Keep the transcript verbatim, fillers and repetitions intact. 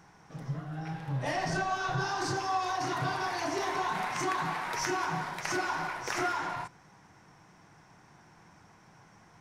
¡Eso, aplauso! ¡Esa palma que sienta! ¡Sa, sa, sa, sa!